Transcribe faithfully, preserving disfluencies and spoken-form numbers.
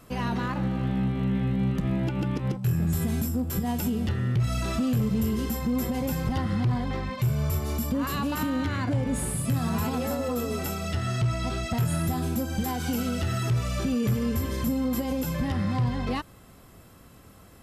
Kamar sanggup lagi diriku bertahan untuk hidup bersamamu. Tak sanggup lagi diriku bertahan.